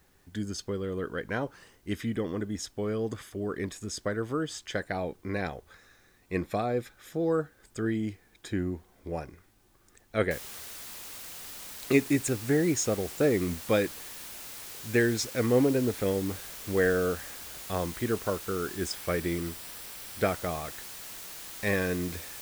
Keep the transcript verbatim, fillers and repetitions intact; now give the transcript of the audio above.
do the spoiler alert right now. If you don't want to be spoiled for Into the Spider-Verse, check out now. In five, four, three, two, one. Okay. It, it's a very subtle thing, but there's a moment in the film where um, Peter Parker is fighting Doc Ock, and